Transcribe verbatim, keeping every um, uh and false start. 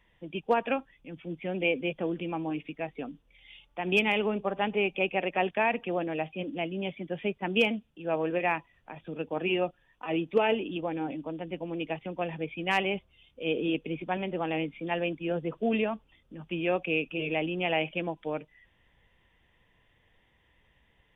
veinticuatro en función de, de esta última modificación. También algo importante que hay que recalcar, que bueno, la, la línea ciento seis también iba a volver a, a su recorrido habitual y bueno, en constante comunicación con las vecinales, eh, y principalmente con la vecinal veintidós de julio, nos pidió que, que la línea la dejemos por